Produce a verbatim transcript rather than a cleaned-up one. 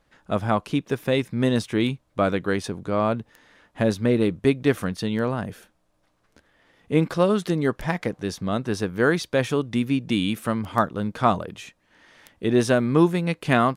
of how Keep the Faith ministry, by the grace of God, has made a big difference in your life. Enclosed in your packet this month is a very special D V D from Heartland College. It is a moving account